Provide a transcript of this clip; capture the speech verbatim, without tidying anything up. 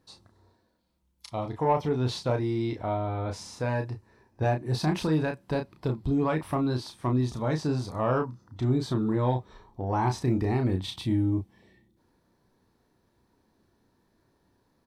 Uh, the co-author of this study uh, said that essentially that, that the blue light from this from these devices are doing some real lasting damage to